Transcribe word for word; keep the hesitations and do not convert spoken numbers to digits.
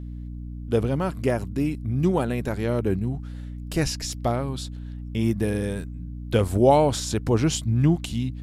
de vraiment regarder, nous, à l'intérieur de nous, qu'est-ce qui se passe et de, de voir si c'est pas juste nous qui